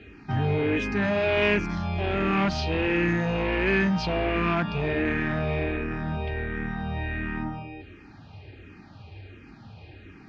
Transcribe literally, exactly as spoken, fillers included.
whose death our sins are dead.